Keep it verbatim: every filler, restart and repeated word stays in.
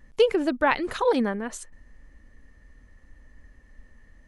Think of the Breton calling on us.